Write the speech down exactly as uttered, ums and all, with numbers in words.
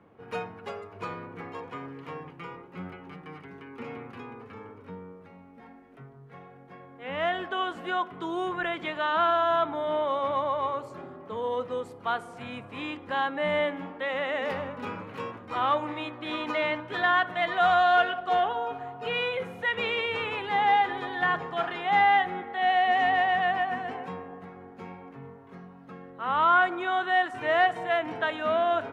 El dos de octubre llegamos todos pacíficamente a un mitin en Tlatelolco, quince mil en la corriente. Año del sesenta y ocho.